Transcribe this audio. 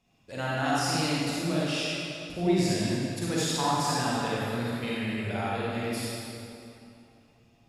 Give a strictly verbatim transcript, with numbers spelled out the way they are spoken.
And I'm not seeing too much poison, too much toxin out there from the community about it. Maybe it's